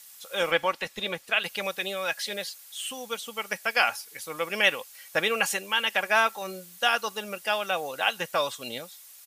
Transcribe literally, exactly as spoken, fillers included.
reportes trimestrales que hemos tenido de acciones súper, súper destacadas. Eso es lo primero. También una semana cargada con datos del mercado laboral de Estados Unidos.